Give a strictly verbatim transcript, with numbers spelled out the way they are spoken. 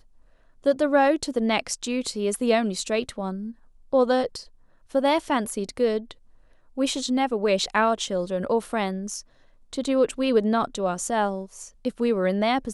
that the road to the next duty is the only straight one, or that, for their fancied good, we should never wish our children or friends to do what we would not do ourselves, if we were in their position.